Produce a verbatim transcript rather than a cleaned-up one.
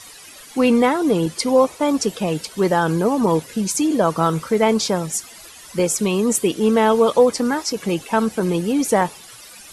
We now need to authenticate with our normal P C logon credentials. This means the email will automatically come from the user